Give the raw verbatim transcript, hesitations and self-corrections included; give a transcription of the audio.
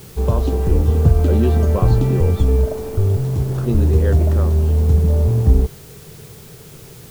Fossil fuels, by using fossil fuels, the cleaner the air becomes.